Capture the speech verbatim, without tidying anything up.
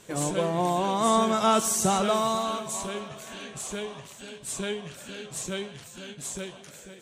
آقام السلام.